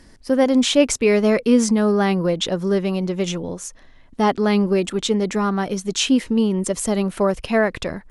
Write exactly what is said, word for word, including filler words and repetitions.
So that in Shakespeare there is no language of living individuals, that language which in the drama is the chief means of setting forth character,